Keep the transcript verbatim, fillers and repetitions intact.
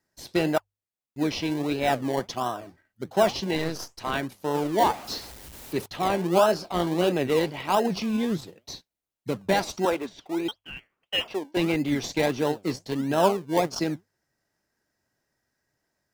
spend wishing we had more time. The question is, time for what? If time was unlimited, how would you use it? The best way to squeeze the thing into your schedule is to know what's important.